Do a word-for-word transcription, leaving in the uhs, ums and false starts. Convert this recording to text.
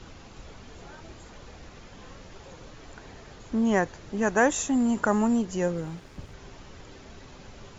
нет я дальше никому не делаю